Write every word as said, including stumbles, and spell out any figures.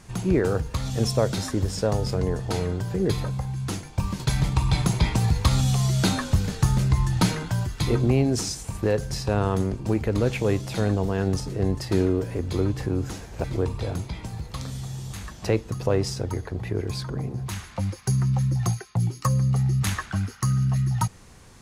here and start to see the cells on your own fingertip. It means that um, we could literally turn the lens into a Bluetooth that would uh, take the place of your computer screen.